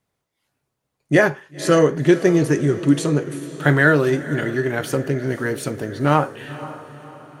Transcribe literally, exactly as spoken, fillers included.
Yeah. So the good thing is that you have boots on the primarily, you know, you're gonna have some things in the grave, some things not.